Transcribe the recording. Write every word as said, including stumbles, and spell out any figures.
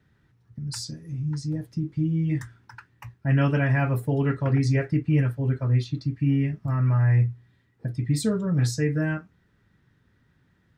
I'm going to say easy F T P. I know that I have a folder called easy F T P and a folder called H T T P on my F T P server. I'm going to save that.